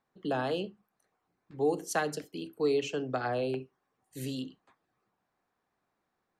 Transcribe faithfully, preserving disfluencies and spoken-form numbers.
Multiply both sides of the equation by v.